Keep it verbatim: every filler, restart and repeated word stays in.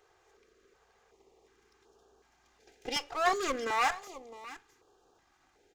Приколы, но...